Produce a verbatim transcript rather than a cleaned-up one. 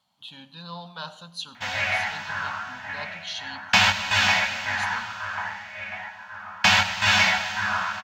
Two digital methods are used in the magnetic shape of the state.